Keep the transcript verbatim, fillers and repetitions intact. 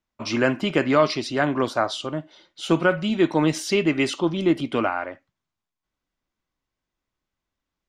Oggi l'antica diocesi anglosassone sopravvive come sede vescovile titolare.